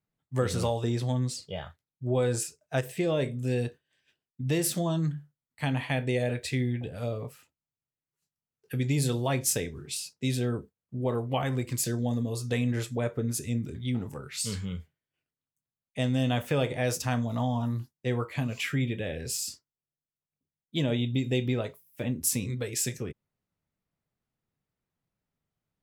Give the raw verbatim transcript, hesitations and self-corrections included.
versus mm-hmm. all these ones. Yeah. Was I feel like the this one kind of had the attitude of, I mean, these are lightsabers. These are what are widely considered one of the most dangerous weapons in the universe. Mm-hmm. And then I feel like as time went on, they were kind of treated as, you know, you'd be they'd be like fencing basically.